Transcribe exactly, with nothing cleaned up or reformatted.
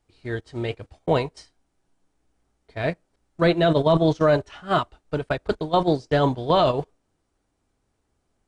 here to make a point. Okay. Right now the levels are on top, but if I put the levels down below,